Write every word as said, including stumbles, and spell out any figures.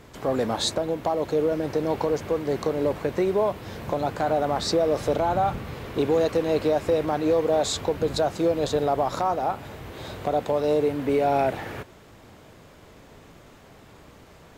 Problemas. Están en un palo que realmente no corresponde con el objetivo, con la cara demasiado cerrada, y voy a tener que hacer maniobras, compensaciones en la bajada para poder enviar